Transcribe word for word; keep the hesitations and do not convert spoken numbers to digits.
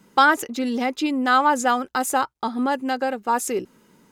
पांच जिल्ह्यांची नांवां जावन आसा अहमदनगर वासील